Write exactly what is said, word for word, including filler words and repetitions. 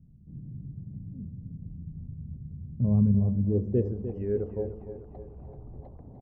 Oh, I'm in love with this. This is beautiful.